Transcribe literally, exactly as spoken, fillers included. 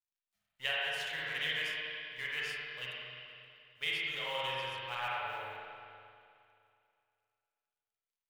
Yeah, that's true. And you're just, you're just like, basically all it is is I have a role.